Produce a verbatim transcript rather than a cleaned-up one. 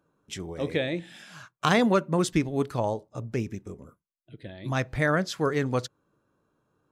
Away. Okay. I am what most people would call a baby boomer. Okay. My parents were in what's